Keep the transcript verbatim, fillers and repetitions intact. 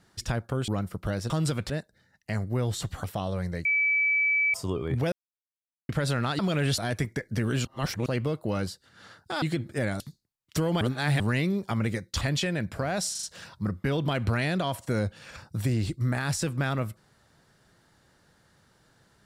type person run for president, tons of it, and will support following they absolutely whether president or not. I'm gonna just I think the, the original Marshall playbook was uh, you could you know throw my I have ring. I'm gonna get attention and press. I'm gonna build my brand off the the massive amount of